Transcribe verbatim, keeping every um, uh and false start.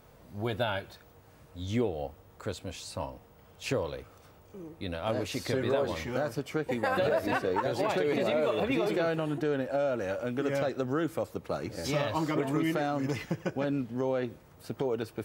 without your Christmas song, surely. You know, I That's wish it could be that one. Sure. That's a tricky one, don't you see? That's right, doing it got, He's got going on and doing it earlier and going to yeah. take the roof off the place. Yeah. So yes. I'm going to ruin we found it, really. When Roy supported us before.